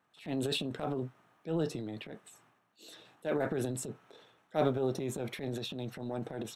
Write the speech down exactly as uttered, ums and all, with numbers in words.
transition probability matrix that represents the probabilities of transitioning from one part of